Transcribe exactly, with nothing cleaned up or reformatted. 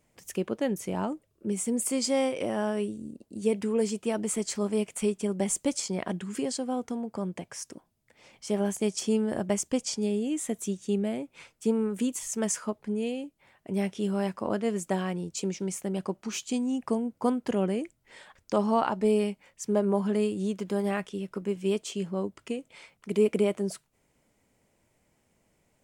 lidský potenciál? Myslím si, že je důležité, aby se člověk cítil bezpečně a důvěřoval tomu kontextu. Že vlastně čím bezpečněji se cítíme, tím víc jsme schopni nějakého jako odevzdání, čímž myslím jako puštění kon- kontroly toho, aby jsme mohli jít do nějaké jakoby větší hloubky, kdy, kdy je ten